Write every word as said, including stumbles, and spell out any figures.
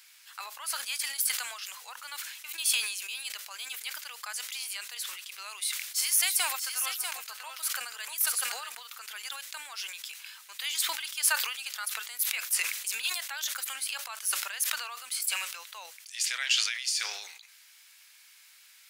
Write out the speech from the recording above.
О вопросах деятельности таможенных органов и внесении изменений и дополнений в некоторые указы президента Республики Беларусь. В связи с этим в автодорожных пунктах пропуска на границах сборы будут контролировать таможенники. Внутри республики сотрудники транспортной инспекции. Изменения также коснулись и оплаты за проезд по дорогам системы Белтол. Если раньше зависел